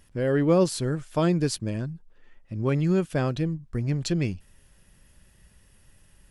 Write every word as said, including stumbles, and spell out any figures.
Very well, sir. Find this man, and when you have found him, bring him to me.